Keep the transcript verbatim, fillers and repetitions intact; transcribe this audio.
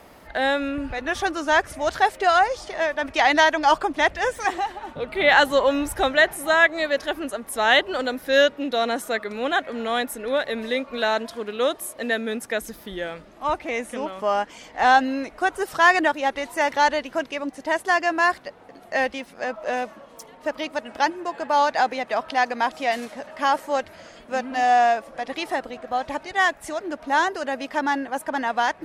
Ähm, Wenn du schon so sagst, wo trefft ihr euch, äh, damit die Einladung auch komplett ist? Okay, also um es komplett zu sagen, wir treffen uns am zweiten und am vierten Donnerstag im Monat um neunzehn Uhr im linken Laden Trudelutz in der Münzgasse vier. Okay, super. Genau. Ähm, kurze Frage noch, ihr habt jetzt ja gerade die Kundgebung zu Tesla gemacht, äh, die äh, Fabrik wird in Brandenburg gebaut, aber ihr habt ja auch klar gemacht, hier in Carfurt wird eine Batteriefabrik gebaut. Habt ihr da Aktionen geplant oder wie kann man, was kann man erwarten